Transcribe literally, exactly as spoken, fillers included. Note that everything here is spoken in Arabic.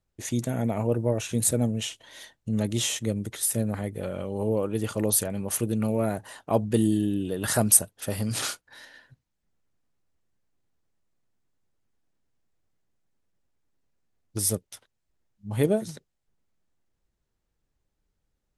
فينا انا اهو اربعة وعشرين سنه، مش ما جيش جنب كريستيانو حاجه، وهو اوريدي خلاص يعني المفروض ان هو اب ال- الخمسه، فاهم؟ بالظبط. موهبه.